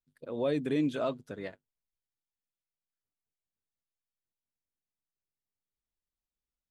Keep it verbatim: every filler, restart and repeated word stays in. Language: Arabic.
وايد رينج اكتر يعني.